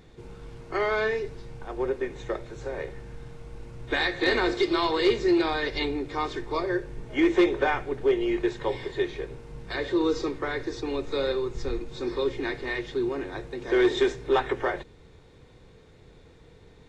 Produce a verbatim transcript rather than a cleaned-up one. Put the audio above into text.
Alright. And what did the instructor say? Back then, I was getting all A's in, uh, in concert choir. You think that would win you this competition? Actually, with some practice and with, uh, with some, some coaching, I can actually win it. I think. So I it's just lack of practice?